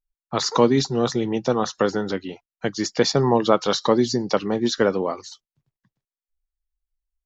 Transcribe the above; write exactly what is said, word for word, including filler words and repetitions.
Els codis no es limiten als presents aquí, existeixen molts altres codis intermedis graduals.